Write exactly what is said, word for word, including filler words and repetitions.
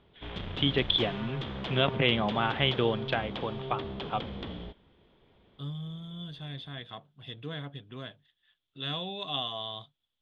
ที่จะเขียนเนื้อเพลงออกมาให้โดนใจคนฟังครับเออใช่ใช่ครับเห็นด้วยครับเห็นด้วยแล้วเอ่อ